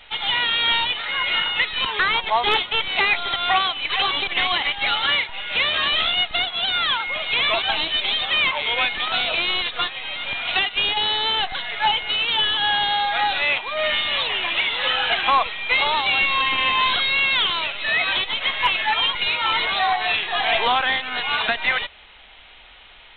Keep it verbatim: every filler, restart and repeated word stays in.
Well, this is start to the prom. You fucking know it. Lauren, video.